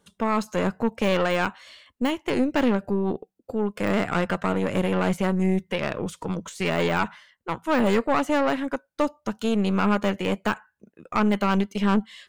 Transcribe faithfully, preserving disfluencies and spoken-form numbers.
paastoja kokeilla. Ja näiden ympärillä kulkee aika paljon erilaisia myyttejä ja uskomuksia. Ja no voihan joku asia olla ihan tottakin, niin mä ajateltiin, että annetaan nyt ihan